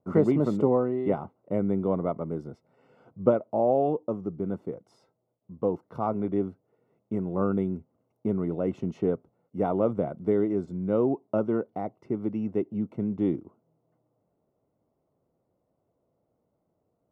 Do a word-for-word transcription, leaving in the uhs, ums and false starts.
Christmas Story. The, yeah, and then going about my business. But all of the benefits, both cognitive, in learning, in relationship, yeah, I love that. There is no other activity that you can do